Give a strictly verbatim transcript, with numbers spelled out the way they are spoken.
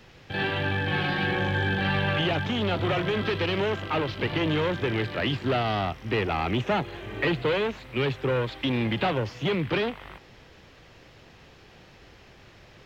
Y aquí, naturalmente, tenemos a los pequeños de nuestra isla de la amistad. Esto es, nuestros invitados siempre...